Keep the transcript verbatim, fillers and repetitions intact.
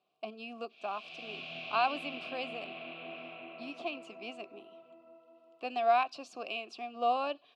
and you looked after me. I was in prison. You came to visit me. Then the righteous will answer him, Lord,